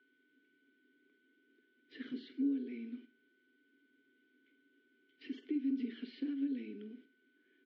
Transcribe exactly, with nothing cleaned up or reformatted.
שחשבו עלינו, שסטיבן ג'י חשב עלינו